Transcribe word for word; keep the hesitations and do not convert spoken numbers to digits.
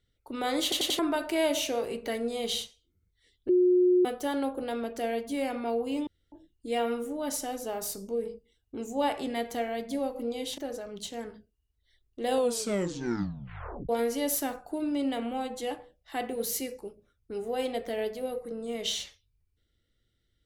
kumaanisha kwamba kesho itanyesha. Jumatano kuna matarajio ya mawingu ya mvua saa za asubuhi. Mvua inatarajiwa kunyesha za mchana. Leo kuanzia saa kumi na moja hadi usiku, mvua inatarajiwa kunyesha.